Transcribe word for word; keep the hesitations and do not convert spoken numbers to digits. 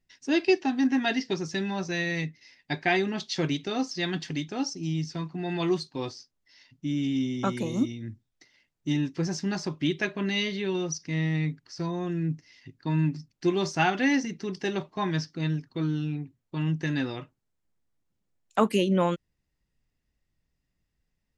¿Sabe que también de mariscos hacemos, eh, acá hay unos choritos, se llaman choritos y son como moluscos. Ok. Y, y pues hace una sopita con ellos que son, con, tú los abres y tú te los comes con, el- con, con un tenedor. Ok, no,